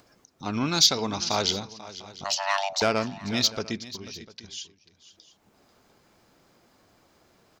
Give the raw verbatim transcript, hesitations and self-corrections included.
En una segona fase, es realitzaren més petits projectes.